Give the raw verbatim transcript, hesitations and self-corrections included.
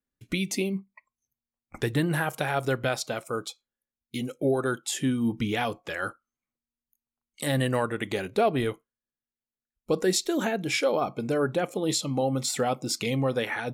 B team. They didn't have to have their best effort in order to be out there and in order to get a W, but they still had to show up, and there were definitely some moments throughout this game where they had